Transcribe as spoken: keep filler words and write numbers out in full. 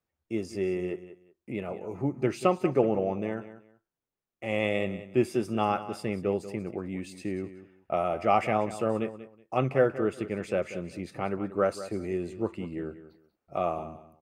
Is it, you know, who, there's something going on there, and this is not the same Bills team that we're used to. Uh, Josh Allen's throwing it uncharacteristic interceptions. He's kind of regressed to his rookie year. Um,